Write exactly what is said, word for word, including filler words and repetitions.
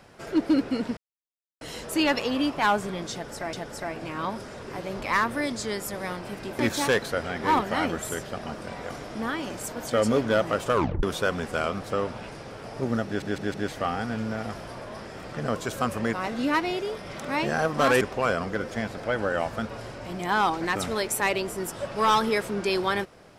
So you have eighty thousand in chips right, chips right now. I think average is around fifty. eighty-six, I think. Oh, eighty-five nice. Or six, something like that. Yeah. Nice. What's so I moved up. I started with seventy thousand. So moving up just just just, just fine, and uh, you know, it's just fun for me. Do you have eighty? Right? Yeah, I have about eighty to play. I don't get a chance to play very often. I know, and that's so really exciting since we're all here from day one of.